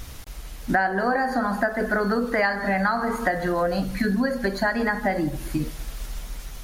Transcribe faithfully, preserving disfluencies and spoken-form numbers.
Da allora sono state prodotte altre nove stagioni più due speciali natalizi.